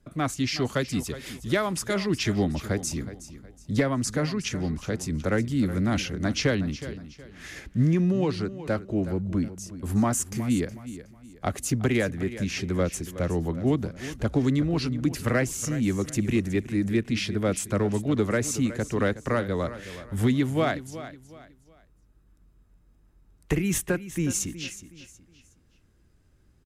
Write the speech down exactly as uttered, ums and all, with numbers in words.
от нас еще хотите? Я вам скажу, чего мы хотим. Я вам скажу, чего мы хотим, дорогие вы наши начальники. Не может такого быть в Москве октября две тысячи двадцать второго года, такого не может быть в России в октябре две тысячи двадцать второго года, в России, которая отправила воевать триста тысяч